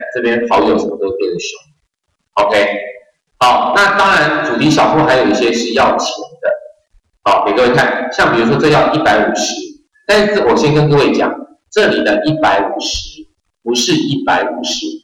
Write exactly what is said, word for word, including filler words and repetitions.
这边好友什么都变熊 ，OK， 好，那当然主题小铺还有一些是要钱的，好，给各位看，像比如说这要一百五十，但是我先跟各位讲，这里的一百五十不是一百五十